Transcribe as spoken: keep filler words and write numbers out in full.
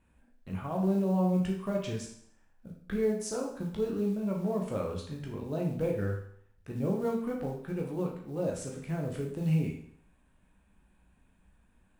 and hobbling along on two crutches, appeared so completely metamorphosed into a lame beggar that no real cripple could have looked less of a counterfeit than he.